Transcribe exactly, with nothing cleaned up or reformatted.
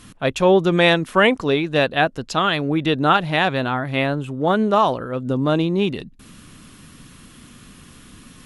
I told the man frankly that at the time we did not have in our hands one dollar of the money needed.